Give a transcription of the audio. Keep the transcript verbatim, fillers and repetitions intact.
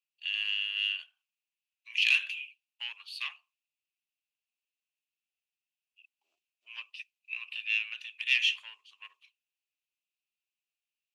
آه مش اكل خالص، صح؟ وما بتت... ما بتت... ما تتبلعش خالص برضه.